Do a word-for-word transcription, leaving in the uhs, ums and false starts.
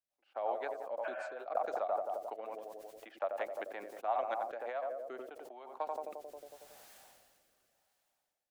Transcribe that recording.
Schau jetzt offiziell abgesagt. Grund, die Stadt hängt mit den Planungen hinterher und fürchtet hohe Kosten.